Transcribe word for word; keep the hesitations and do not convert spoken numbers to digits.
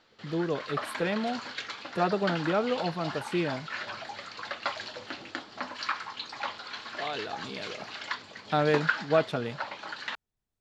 Duro, extremo, trato con el diablo o fantasía. A la mierda. A ver, guáchale.